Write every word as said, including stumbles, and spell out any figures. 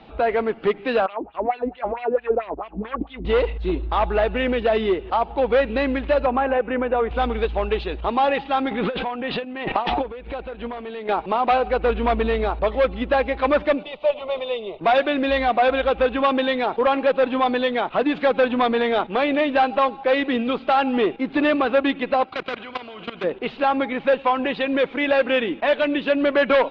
कि मैं फेंकते जा रहा हूँ, हवाले की हवाले दे रहा हूँ, आप नोट कीजिए जी। आप लाइब्रेरी में जाइए, आपको वेद नहीं मिलता है तो हमारी लाइब्रेरी में जाओ, इस्लामिक रिसर्च फाउंडेशन। हमारे इस्लामिक रिसर्च फाउंडेशन में आपको वेद का तर्जुमा मिलेगा, महाभारत का तर्जुमा मिलेगा, भगवत गीता के कम से कम तीस तर्जुमे मिलेंगे, बाइबल मिलेगा, बाइबल का तर्जुमा मिलेगा, कुरान का तर्जुमा मिलेगा, हदीस का तर्जुमा मिलेगा। मैं नहीं जानता हूँ कहीं भी हिंदुस्तान में इतने मजहबी किताब का तर्जुमा मौजूद है। इस्लामिक रिसर्च फाउंडेशन में फ्री लाइब्रेरी, एयर कंडीशन में बैठो,